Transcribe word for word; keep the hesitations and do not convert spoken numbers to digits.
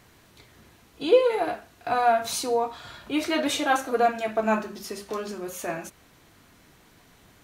И э, все. И в следующий раз, когда мне понадобится использовать сенс,